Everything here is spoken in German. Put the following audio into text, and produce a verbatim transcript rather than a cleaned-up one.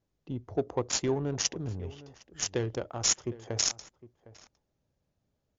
Die Proportionen stimmen nicht, stellte Astrid fest.